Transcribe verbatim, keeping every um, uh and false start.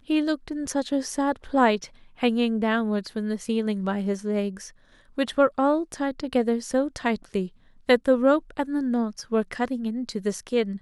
He looked in such a sad plight, hanging downwards from the ceiling by his legs, which were all tied together so tightly that the rope and the knots were cutting into the skin.